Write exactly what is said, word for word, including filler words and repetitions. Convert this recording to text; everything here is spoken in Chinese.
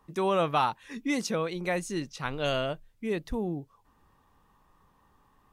多了吧？月球应该是嫦娥，月兔。